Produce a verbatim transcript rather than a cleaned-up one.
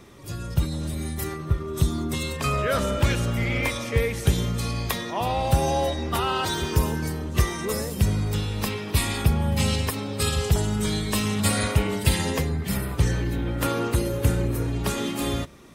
Just whiskey chasing all my troubles away.